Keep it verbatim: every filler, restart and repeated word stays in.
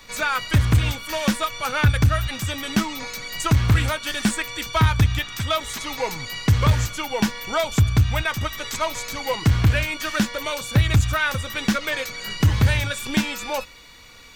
Dive fifteen floors up behind the curtains in the new. Took three hundred sixty-five to get close to them. Boast to them, roast when I put the toast to them. Dangerous, the most heinous crimes have been committed. Through painless means, more